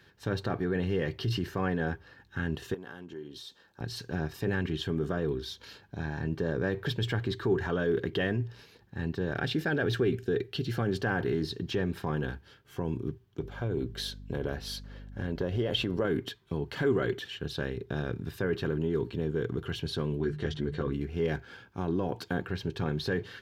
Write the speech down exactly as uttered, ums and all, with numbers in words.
First up, you're going to hear Kitty Finer and Finn Andrews. That's uh, Finn Andrews from the Vales. Uh, and uh, their Christmas track is called Hello Again. And uh, I actually found out this week that Kitty Finer's dad is Jem Finer from the Pogues, no less. And uh, he actually wrote, or co-wrote, should I say, uh, the Fairy Tale of New York, you know, the, the Christmas song with Kirsty MacColl you hear a lot at Christmas time. So